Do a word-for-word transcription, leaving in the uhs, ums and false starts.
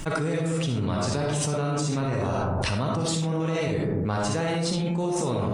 学園付近町田木曽団地までは多摩都市モノレール町田延伸構想の